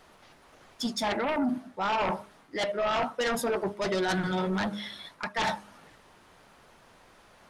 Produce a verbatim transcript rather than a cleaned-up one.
Chicharrón, wow, la he probado, pero solo con pollo, la normal. Acá.